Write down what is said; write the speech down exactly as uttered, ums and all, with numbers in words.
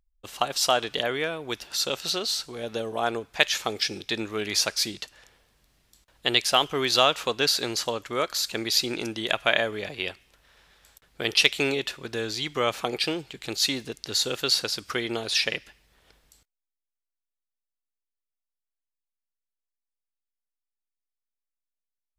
the five-sided area with surfaces where the Rhino patch function didn't really succeed. An example result for this in SolidWorks can be seen in the upper area here. When checking it with the zebra function, you can see that the surface has a pretty nice shape.